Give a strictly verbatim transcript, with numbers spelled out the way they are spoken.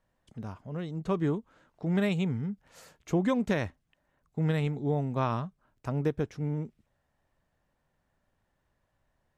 오늘 인터뷰 국민의힘 조경태 국민의힘 의원과 당대표 중